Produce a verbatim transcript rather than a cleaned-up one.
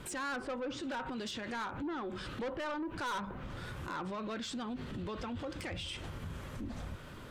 Ah, só vou estudar quando eu chegar? Não, botei ela no carro. Ah, vou agora estudar, um, botar um podcast.